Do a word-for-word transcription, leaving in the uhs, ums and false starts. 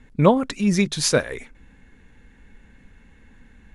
Not easy to say.